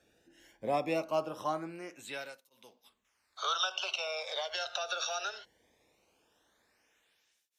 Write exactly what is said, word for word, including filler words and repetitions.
Rabia Qadir xonimni ziyorat qildik. Hurmatli Rabia Qadir xonim,